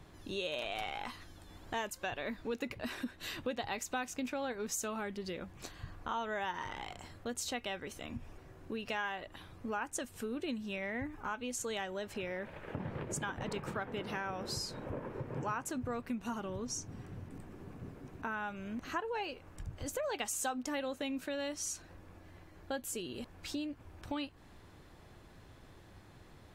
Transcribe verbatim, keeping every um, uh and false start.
Yeah, that's better. With the with the Xbox controller, it was so hard to do. All right, let's check everything. We got lots of food in here. Obviously, I live here. It's not a decrepit house. Lots of broken bottles. Um, how do I... Is there like a subtitle thing for this? Let's see. P point...